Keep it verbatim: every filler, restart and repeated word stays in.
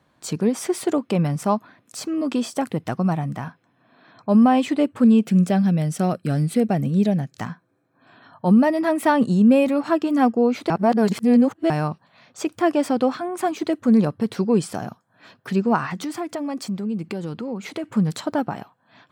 규칙을 스스로 깨면서 침묵이 시작됐다고 말한다. 엄마의 휴대폰이 등장하면서 연쇄 반응이 일어났다. 엄마는 항상 이메일을 확인하고 휴대폰을 후회하여 식탁에서도 항상 휴대폰을 옆에 두고 있어요. 그리고 아주 살짝만 진동이 느껴져도 휴대폰을 쳐다봐요.